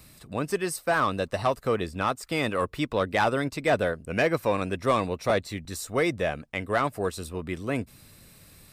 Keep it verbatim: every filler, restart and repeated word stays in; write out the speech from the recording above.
Once it is found that the health code is not scanned or people are gathering together, the megaphone on the drone will try to dissuade them and ground forces will be linked.